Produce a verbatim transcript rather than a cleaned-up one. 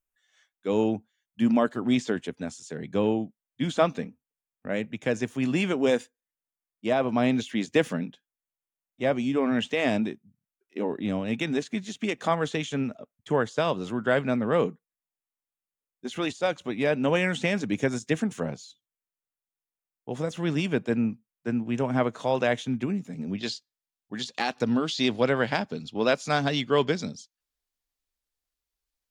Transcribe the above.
Go do market research if necessary. Go do something, right? Because if we leave it with, yeah, but my industry is different. Yeah, but you don't understand. Or, you know, and again, this could just be a conversation to ourselves as we're driving down the road. This really sucks, but yeah, nobody understands it because it's different for us. Well, if that's where we leave it, then then we don't have a call to action to do anything. And we just, we're just at the mercy of whatever happens. Well, that's not how you grow a business.